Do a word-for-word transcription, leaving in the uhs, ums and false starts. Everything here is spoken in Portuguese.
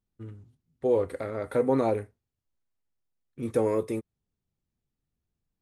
Hum. Pô, a carbonara. Então, eu tenho.